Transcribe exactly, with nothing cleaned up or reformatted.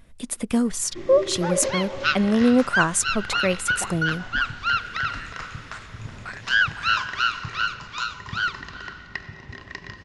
"It's the ghost," she whispered, and leaning across, poked Grace, exclaiming,